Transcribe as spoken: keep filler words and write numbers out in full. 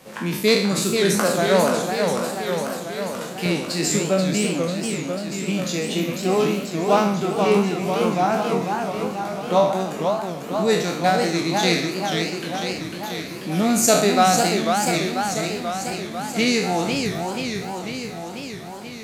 Mi fermo su questa parola, che Gesù bambino dice ai genitori quando viene ritrovato dopo due giornate di ricerca. Non sapevate che devo